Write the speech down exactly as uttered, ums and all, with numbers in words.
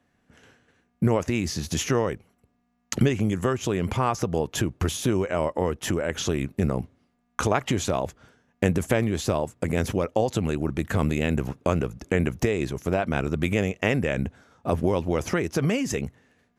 northeast is destroyed, making it virtually impossible to pursue or, or to actually, you know, collect yourself and defend yourself against what ultimately would become the end of, end of, end of days, or for that matter, the beginning and end of World War Three. It's amazing